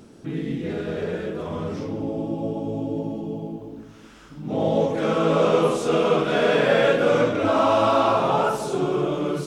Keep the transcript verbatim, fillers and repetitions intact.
Priait un jour, mon cœur serait